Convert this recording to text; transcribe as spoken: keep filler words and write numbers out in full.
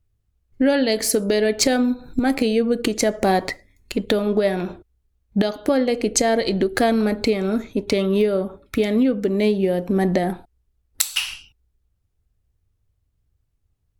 Rolex obedo cam ma kiyubo ki capat ki tong gweno, dok polle kicato i dukan matino iteng yo pien yubone yot mada.